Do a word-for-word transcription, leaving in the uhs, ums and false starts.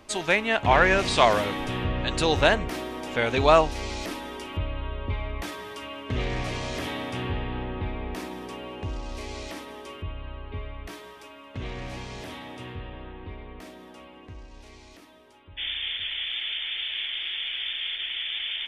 Castlevania Aria of Sorrow. Until then, fare thee well.